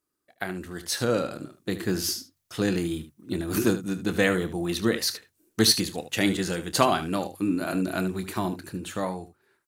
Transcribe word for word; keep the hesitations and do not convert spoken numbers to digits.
and return, because clearly, you know, the, the, the variable is risk. Risk is what changes over time, not and, and, and we can't control